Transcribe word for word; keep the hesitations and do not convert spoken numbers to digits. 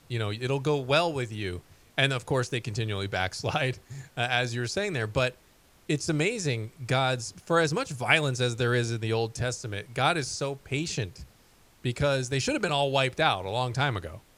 you know, it'll go well with you. And of course, they continually backslide, uh, as you were saying there. But it's amazing, God's, for as much violence as there is in the Old Testament, God is so patient, because they should have been all wiped out a long time ago.